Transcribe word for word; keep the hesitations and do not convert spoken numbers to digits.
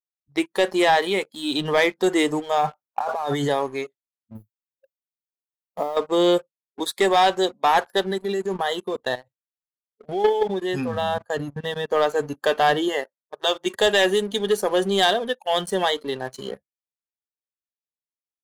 दिक्कत ये आ रही है कि इनवाइट तो दे दूँगा, आप आ भी जाओगे। हुँ। अब उसके बाद बात करने के लिए जो माइक होता है, वो मुझे हुँ, थोड़ा हुँ। खरीदने में थोड़ा-सा दिक्कत आ रही है। मतलब दिक्कत ऐज़ इन कि मुझे समझ नहीं आ रहा मुझे कौन से माइक लेना चाहिए।